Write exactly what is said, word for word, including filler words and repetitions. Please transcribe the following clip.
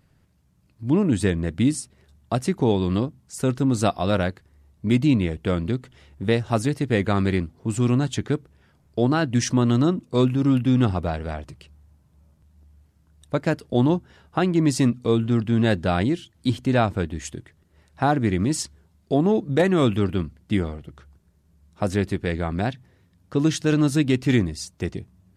Bunun üzerine biz Atikoğlu'nu sırtımıza alarak Medine'ye döndük ve Hazreti Peygamber'in huzuruna çıkıp ona düşmanının öldürüldüğünü haber verdik. Fakat onu hangimizin öldürdüğüne dair ihtilafa düştük. Her birimiz onu ben öldürdüm diyorduk. Hazreti Peygamber, kılıçlarınızı getiriniz dedi.